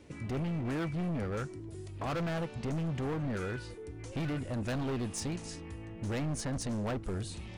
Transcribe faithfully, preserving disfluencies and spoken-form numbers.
dimming rear view mirror, automatic dimming door mirrors, heated and ventilated seats, rain sensing wipers,